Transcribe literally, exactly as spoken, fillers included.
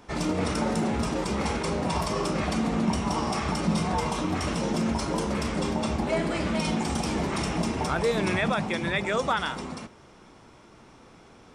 Hadi önüne bak, önüne gel bana.